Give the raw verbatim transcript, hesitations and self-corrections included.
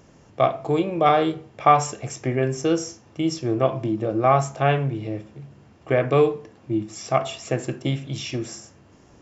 But going by past experiences, this will not be the last time we have grappled with such sensitive issues.